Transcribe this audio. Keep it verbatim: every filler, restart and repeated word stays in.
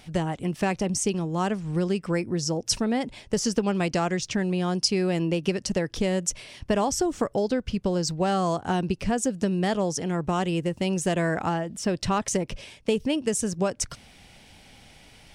that. In fact, I'm seeing a lot of really great results from it. This is the one my daughters turned me on to, and they give it to their kids, but also for older people as well. Um, because of the metals in our body, the things that are uh, so toxic, they think this is what's